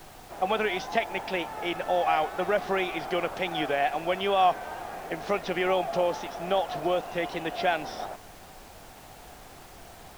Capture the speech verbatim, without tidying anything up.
And whether it is technically in or out, the referee is going to ping you there. And when you are in front of your own post, it's not worth taking the chance.